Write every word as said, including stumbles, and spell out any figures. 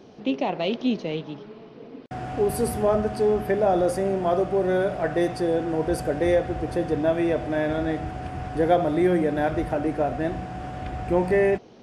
की कार्रवाई की जाएगी। उस संबंध च फिलहाल असीं माधोपुर अड्डे च नोटिस कड्ढे है कि पिछे जिन्ना भी अपना इन्होंने जगह मल्ली हुई है नहर की खाली कर देन, क्योंकि